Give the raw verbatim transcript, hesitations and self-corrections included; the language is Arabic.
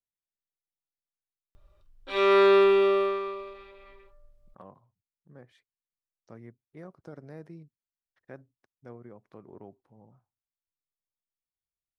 آه، ماشي. طيب إيه أكتر نادي خد دوري أبطال أوروبا؟